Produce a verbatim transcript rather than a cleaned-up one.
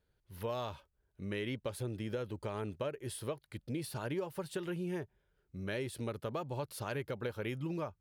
واہ! میری پسندیدہ دکان پر اس وقت کتنی ساری آفرز چل رہی ہیں۔ میں اس مرتبہ بہت سارے کپڑے خرید لوں گا۔